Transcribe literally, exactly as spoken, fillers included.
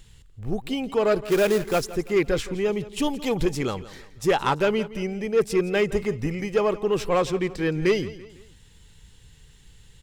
Booking করার কেরানির কাছ থেকে এটা শুনে আমি চমকে উঠেছিলাম যে আগামী তিন দিনে চেন্নাই থেকে দিল্লি যাওয়ার কোনো সরাসরি ট্রেন নেই।